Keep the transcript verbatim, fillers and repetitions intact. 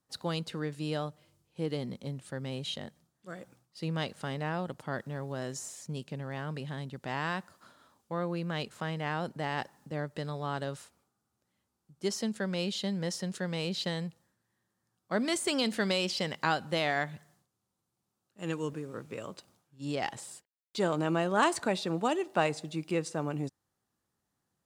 it's going to reveal hidden information. Right. So you might find out a partner was sneaking around behind your back, or we might find out that there have been a lot of disinformation, misinformation, or missing information out there. And it will be revealed. Yes. Jill, now my last question, what advice would you give someone who's